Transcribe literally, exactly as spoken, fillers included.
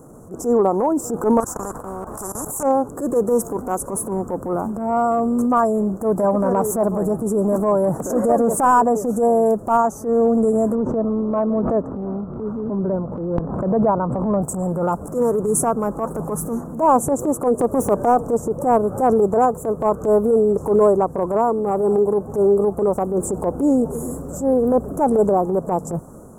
Obiceiul la noi și cămășile cu cheiță, cât de des purtați costumul popular? Da, mai întotdeauna la sărbători cât e nevoie. Și de rusare și de Paști, unde ne ducem mai multe cu umblăm cu el. Că degeaba am făcut, nu ținem în dulap. Tinerii din sat mai poartă costum? Da, să știți că au început să poarte și chiar, chiar li drag să-l poarte. Vin cu noi la program, avem un grup, în grupul nostru avem și copii și le, chiar le drag, le place.